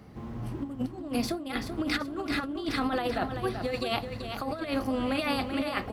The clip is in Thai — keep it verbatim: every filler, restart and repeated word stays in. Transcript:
มึงยุ่งไงช่วงเนี้ยมึงทำนู่นทำนี่ทำอะไรแบบเยอะแยะเขาก็เลยคงไม่ได้ไม่ได้อยาก